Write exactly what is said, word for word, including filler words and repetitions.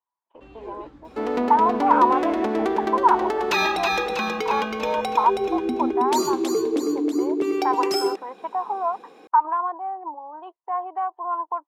তার মধ্যে আমাদের পার্থক্যটা নাগরিকের ক্ষেত্রে নাগরিক সেটা হলো আমরা আমাদের মৌলিক চাহিদা পূরণ করতে